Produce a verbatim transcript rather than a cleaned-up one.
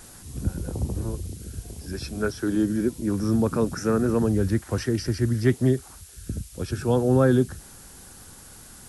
Yani bunu size şimdiden söyleyebilirim. Yıldız'ın bakalım kızına ne zaman gelecek? Paşa eşleşebilecek mi? Paşa şu an on aylık.